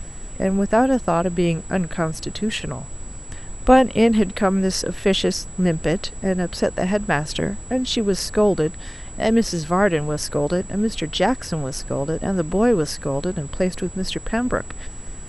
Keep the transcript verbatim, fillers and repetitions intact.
and without a thought of being unconstitutional. But in had come this officious limpet, and upset the headmaster, and she was scolded, and Missus Varden was scolded, and Mister Jackson was scolded, and the boy was scolded, and placed with Mister Pembroke.